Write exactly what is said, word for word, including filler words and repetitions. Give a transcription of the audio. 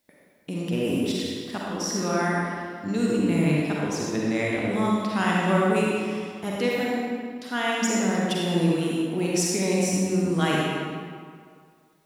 engaged couples, who are newly married couples who've been married a long time, Lord, we, at different times in our journey, we, we experience new light